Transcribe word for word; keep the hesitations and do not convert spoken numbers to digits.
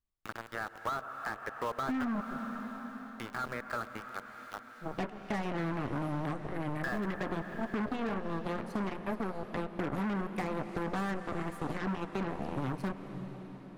มันยากว่าอาจจะตัวบ้านสี่ห้าเมตรกำลังดีครับเราไปไกลเลยหน่อยนึงนะเลยนะคือในประเด็นถ้าพื้นที่เรามีเยอะใช่ไหมก็คือไปปลูกให้มันไกลกับตัวบ้านประมาณสี่ห้าเมตรไปหน่อยอย่างเช่น